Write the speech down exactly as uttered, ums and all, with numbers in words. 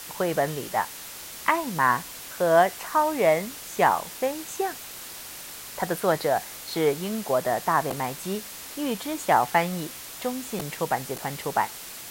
绘本里的艾玛和超人小飞象，它的作者是英国的大卫麦基，预知晓翻译，中信出版集团出版。